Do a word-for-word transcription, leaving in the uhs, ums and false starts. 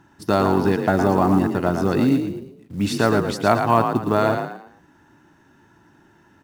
در حوزه قضا و امنیت غذایی بیشتر و بیشتر خواهد بود و